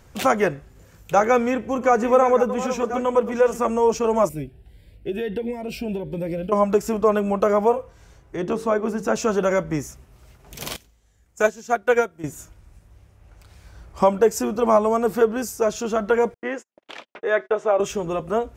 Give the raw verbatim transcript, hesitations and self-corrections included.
থাকেন ঢাকা মিরপুর কাজীপাড়া আমাদের দুইশো সত্তর নম্বর পিলারের সামনে ও শোরুম আছে। এই যে এটা আরো সুন্দর আপনি দেখেন, এটা হোমটেক্সের তো অনেক মোটা কাপড়, এটা ছয় কেজি চারশো আশি টাকা পিস, চারশো ষাট টাকা পিস। হোমটেক্সের ভিতরে ভালো মানের ফেব্রিক্স চারশো ষাট টাকা পিস। এই একটা আছে আরো সুন্দর আপনার